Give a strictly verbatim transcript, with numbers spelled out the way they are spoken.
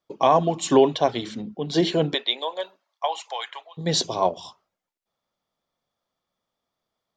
zu Armutslohntarifen, unsicheren Bedingungen, Ausbeutung und Missbrauch.